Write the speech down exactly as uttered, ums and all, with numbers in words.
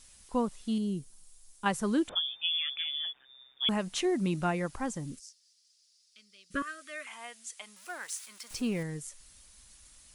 Quoth he, I salute you who have cheered me by your presence. And they bowed their heads and burst into tears.